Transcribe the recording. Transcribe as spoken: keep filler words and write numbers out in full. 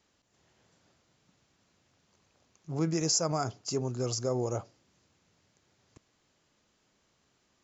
выбери сама тему для разговора